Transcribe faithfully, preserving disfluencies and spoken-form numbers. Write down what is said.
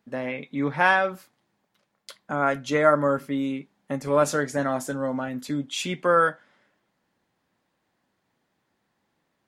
They you have uh, J R. Murphy and to a lesser extent Austin Romine, two cheaper